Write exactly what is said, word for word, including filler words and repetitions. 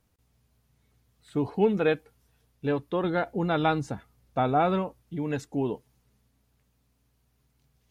Su hundred le otorga una lanza, taladro y un escudo.